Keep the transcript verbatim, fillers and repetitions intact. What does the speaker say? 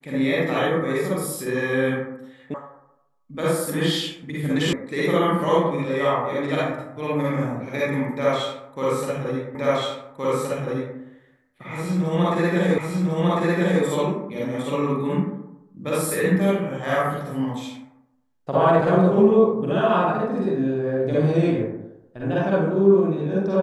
امكانيات لعيبه كويسه، بس آه، بس مش بيفنشوا، تلاقيه طالع انفراد ويضيعه. يا ابني لا، الكوره مهمه، الحاجات دي ما بتضيعش، الكوره السهله دي ما بتضيعش، الكوره السهله دي. فحاسس ان هما كده كده حاسس ان هما كده كده هيوصلوا، يعني هيوصلوا للجون، بس انتر هيعرف يخطف الماتش. طبعا الكلام ده كله بناء على حته الجماهيريه، ان احنا بنقول ان الانتر